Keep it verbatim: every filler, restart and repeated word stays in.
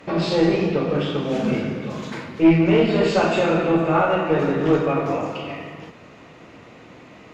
inserito questo momento, il mese sacerdotale per le due parrocchie.